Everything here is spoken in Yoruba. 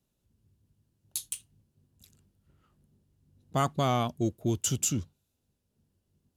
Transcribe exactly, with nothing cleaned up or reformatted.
Pápá oko tútù.